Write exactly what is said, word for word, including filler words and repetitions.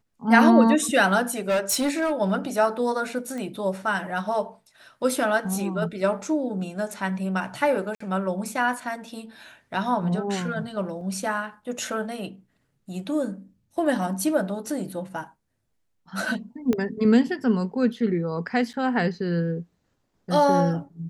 然后我就哦选了几个，其实我们比较多的是自己做饭，然后我选了几个哦比较著名的餐厅吧。它有一个什么龙虾餐厅，然后我们就吃了哦，那个龙虾，就吃了那一顿，后面好像基本都自己做饭。那你们你们是怎么过去旅游？开车还是还是？呃，